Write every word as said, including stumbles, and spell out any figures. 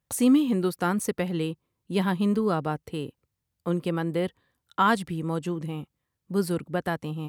تقسیم ہندوستان سے پہلے یہاں ہندو آباد تھے ان کے مندر آج بھی موجود ہیں بزرگ بتاتے ہیں ۔